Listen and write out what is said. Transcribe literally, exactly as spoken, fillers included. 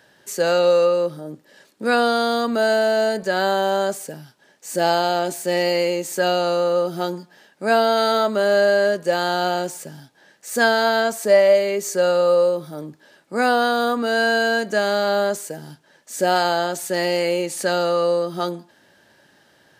Sohang Ramadasa Sase Sohang Ramadasa Sase Sohang Ramadasa Sase Sohang